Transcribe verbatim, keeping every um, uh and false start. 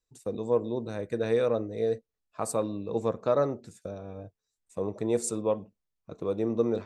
فالاوفرلود هي كده هيقرا ان ايه، حصل اوفر كارنت، ف... فممكن يفصل برضه. هتبقى دي من ضمن